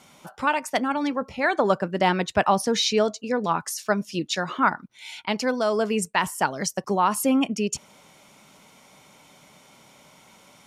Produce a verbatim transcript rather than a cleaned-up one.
Products that not only repair the look of the damage, but also shield your locks from future harm. Enter LolaVie's bestsellers, the Glossing Detail